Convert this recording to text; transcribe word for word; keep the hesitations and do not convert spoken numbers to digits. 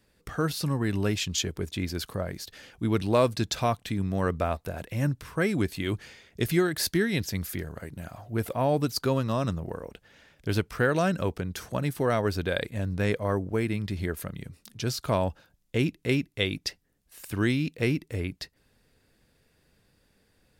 personal relationship with Jesus Christ. We would love to talk to you more about that and pray with you if you're experiencing fear right now with all that's going on in the world. There's a prayer line open twenty-four hours a day, and they are waiting to hear from you. Just call eight eight eight, three eight eight,